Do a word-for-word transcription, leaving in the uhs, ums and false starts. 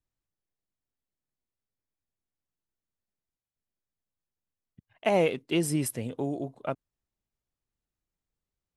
É, existem. O, o-